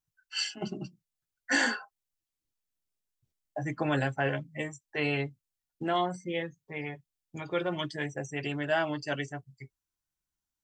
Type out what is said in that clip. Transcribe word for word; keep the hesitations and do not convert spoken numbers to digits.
Así como la Faro. Este, no, sí, este, me acuerdo mucho de esa serie, me daba mucha risa porque